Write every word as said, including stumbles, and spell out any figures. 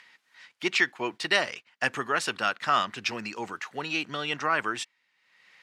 Get your quote today at Progressive dot com to join the over twenty-eight million drivers